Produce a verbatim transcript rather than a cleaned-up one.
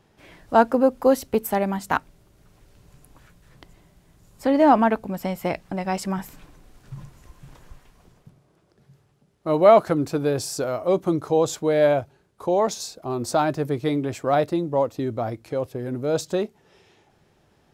ワークブックを執筆されました。それではマルコム先生、お願いします。Well, welcome to this uh, OpenCourseware course on scientific English writing brought to you by Kyoto University.